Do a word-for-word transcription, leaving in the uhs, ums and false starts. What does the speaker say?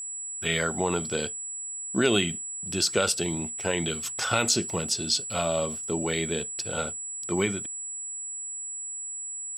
They are one of the really disgusting kind of consequences of the way that uh, the way that